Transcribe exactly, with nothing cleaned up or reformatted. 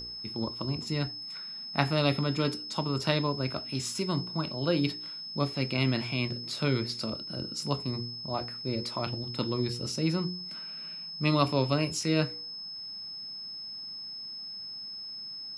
before Valencia. Atletico Madrid, top of the table, they got a seven-point lead with their game in hand too, so it's looking like their title to lose this season. Meanwhile for Valencia,